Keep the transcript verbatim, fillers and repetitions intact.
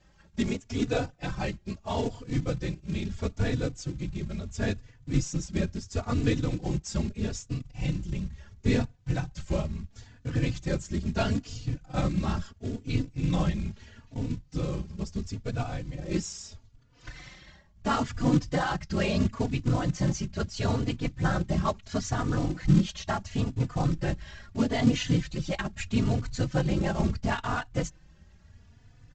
Die Mitglieder erhalten auch über den Mailverteiler zu gegebener Zeit Wissenswertes zur Anmeldung und zum ersten Handling der Plattform. Recht herzlichen Dank äh, nach O E neun. Und äh, was tut sich bei der A M R S? Da aufgrund der aktuellen Covid neunzehn Situation die geplante Hauptversammlung nicht stattfinden konnte, wurde eine schriftliche Abstimmung zur Verlängerung der A des